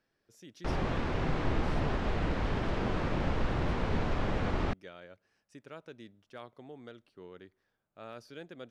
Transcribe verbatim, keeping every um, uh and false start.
Sì, ci sono Gaia. Si tratta di Giacomo Melchiori, uh, studente